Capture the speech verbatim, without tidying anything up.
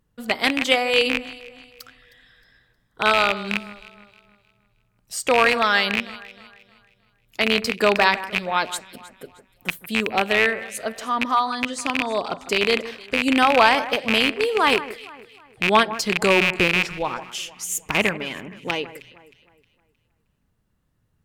the M J um, storyline. I need to go back and watch the, the, the few others of Tom Holland just so I'm a little updated. But you know what? It made me, like, want to go binge watch Spider-Man. Like,